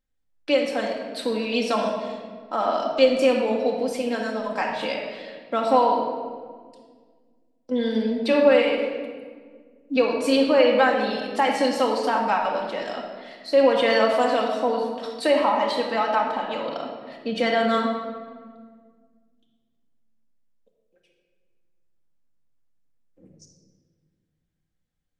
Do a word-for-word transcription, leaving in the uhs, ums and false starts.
变成处于一种呃边界模糊不清的那种感觉，然后嗯就会有机会让你再次受伤吧，我觉得，所以我觉得分手后最好还是不要当朋友了，你觉得呢？